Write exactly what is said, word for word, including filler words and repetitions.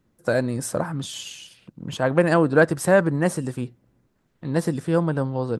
يعني الصراحه مش مش عاجباني قوي دلوقتي بسبب الناس اللي فيه. الناس اللي فيه هم اللي مبوظين.